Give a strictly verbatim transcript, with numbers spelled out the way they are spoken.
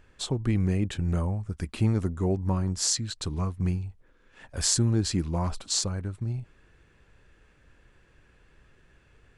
So be made to know that the king of the gold mine ceased to love me as soon as he lost sight of me?